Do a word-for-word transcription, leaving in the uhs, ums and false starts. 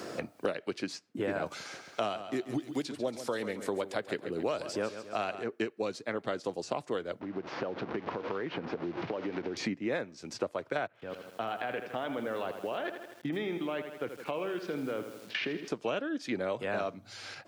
right? Which is, yeah. you know, uh, it, which is one framing for what Typekit really was. Yep. Uh, it, it was enterprise level software that we would sell to big corporations and we'd plug into their C D Ns and stuff like that. Yep. Uh, at a time when they're like, what? You mean like the colors and the shapes of letters? You know? Yeah. Um,